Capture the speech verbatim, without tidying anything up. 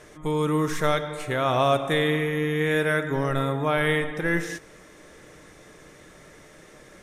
पुरुषख्यातेर्गुणवैतृष्य